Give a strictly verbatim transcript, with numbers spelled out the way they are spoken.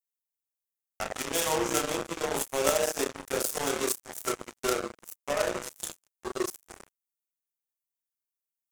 A primeira, obviamente, vamos falar essa educação e responsabilidade dos pais,